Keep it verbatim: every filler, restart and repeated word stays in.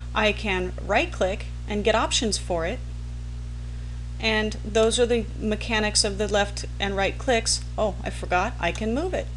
I can right-click and get options for it, and those are the mechanics of the left and right clicks. Oh, I forgot, I can move it.